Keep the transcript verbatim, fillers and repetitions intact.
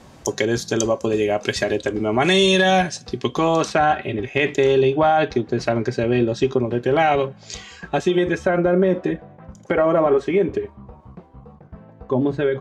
porque de eso usted lo va a poder llegar a apreciar de esta misma manera, ese tipo de cosas. En el G T L igual, que ustedes saben que se ven los iconos de este lado, así bien estándarmente. Pero ahora va lo siguiente, ¿cómo se ve